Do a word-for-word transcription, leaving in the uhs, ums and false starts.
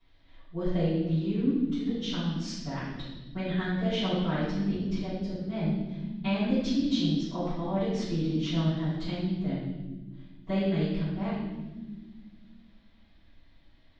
with a view to the chance that, when hunger shall heighten the intellect of men, and the teachings of hard experience shall have tamed them, they may come back.